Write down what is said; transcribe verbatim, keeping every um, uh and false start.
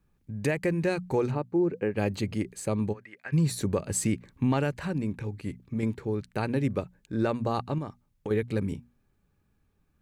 ꯗꯦꯛꯀꯥꯟꯗ ꯀꯣꯜꯍꯥꯄꯨꯔ ꯔꯥꯖ꯭ꯌꯒꯤ ꯁꯝꯚꯥꯖꯤ ꯑꯅꯤꯁꯨꯕ ꯑꯁꯤ ꯃꯔꯥꯊꯥ ꯅꯤꯡꯊꯧꯒꯤ ꯃꯤꯡꯊꯣꯜ ꯇꯥꯟꯅꯔꯤꯕ ꯂꯝꯕꯥ ꯑꯃ ꯑꯣꯏꯔꯛꯂꯝꯃꯤ꯫